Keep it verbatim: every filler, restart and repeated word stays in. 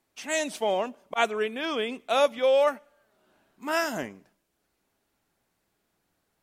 Transformed by the renewing of your mind.